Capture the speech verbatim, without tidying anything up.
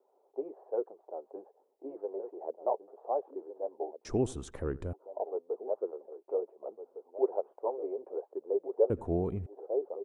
These circumstances, even if he had not precisely resembled Chaucer's character of a benevolent clergyman, would have strongly interested Lady Delacour in his favour.